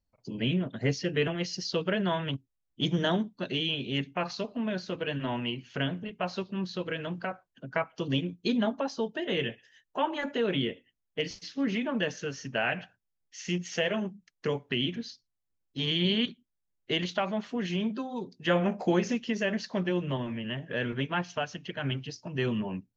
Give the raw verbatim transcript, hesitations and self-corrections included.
masculino receberam esse sobrenome. E não e ele passou com o meu sobrenome Franklin, passou com o sobrenome Cap, Capitolini e não passou o Pereira. Qual a minha teoria? Eles fugiram dessa cidade, se disseram tropeiros e eles estavam fugindo de alguma coisa e quiseram esconder o nome, né? Era bem mais fácil antigamente de esconder o nome.